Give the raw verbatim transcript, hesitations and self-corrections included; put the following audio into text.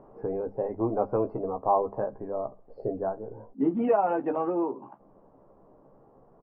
ဆိုရင်ဆရာအခုနောက်ဆုံးအချိန်မှာဘာလို့ထပ်ပြီးတော့ရှင်းပြကြလဲဒီကြီးတာတော့ကျွန်တော်တို့